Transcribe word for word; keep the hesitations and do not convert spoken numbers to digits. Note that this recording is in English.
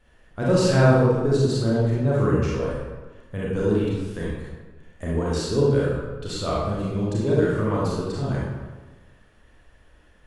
I thus have what the businessman can never enjoy, an ability to think, and what is still better, to stop thinking altogether for months at a time.